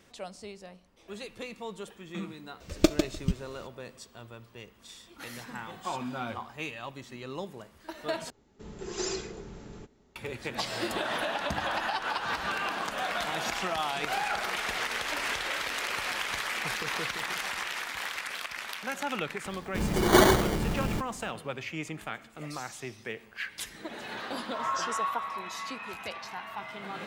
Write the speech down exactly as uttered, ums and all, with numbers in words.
on Susie. Was it people just presuming that Gracie was a little bit of a bitch in the house? Oh, no. Not here, obviously, you're lovely. But... Nice try. Let's have a look at some of Gracie's performance to judge for ourselves whether she is, in fact, a massive bitch. She's a fucking stupid bitch, that fucking one.